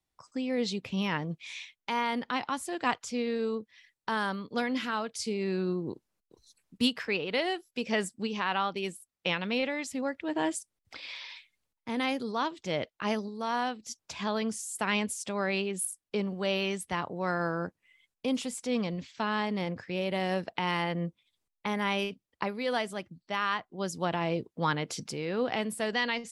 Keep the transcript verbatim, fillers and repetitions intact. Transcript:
clear as you can. And I also got to um, learn how to be creative because we had all these animators who worked with us. And I loved it. I loved telling science stories in ways that were interesting and fun and creative. And, and I, I realized like that was what I wanted to do. And so then I